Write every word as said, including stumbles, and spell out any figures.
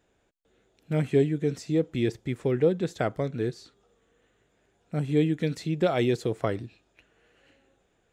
Now here you can see a P S P folder. Just tap on this. Now here you can see the I S O file.